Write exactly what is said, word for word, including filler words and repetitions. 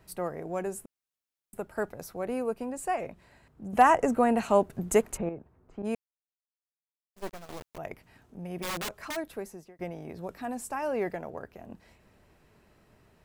story? What is the purpose? What are you looking to say? That is going to help dictate to you what they're going to look like. Maybe what color choices you're going to use, what kind of style you're going to work in.